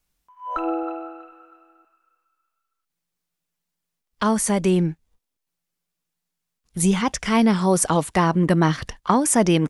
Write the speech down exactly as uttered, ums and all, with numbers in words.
Außerdem. Sie hat keine Hausaufgaben gemacht. Außerdem